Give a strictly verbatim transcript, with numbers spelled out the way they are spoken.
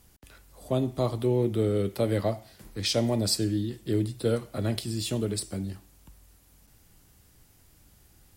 Juan Pardo de Tavera est chanoine à Séville et auditeur à l'Inquisition de l'Espagne.